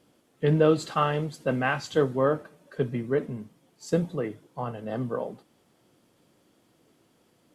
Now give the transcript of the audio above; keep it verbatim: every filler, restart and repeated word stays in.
In those times, the master work could be written simply on an emerald.